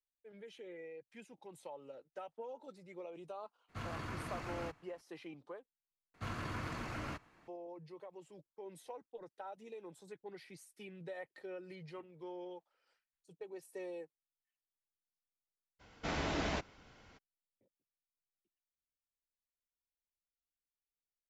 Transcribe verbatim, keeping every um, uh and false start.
Invece più su console. Da poco, ti dico la verità, ho acquistato P S cinque. O giocavo su console portatile, non so se conosci Steam Deck, Legion Go, tutte queste...